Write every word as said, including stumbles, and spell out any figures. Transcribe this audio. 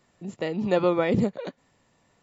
understand never mind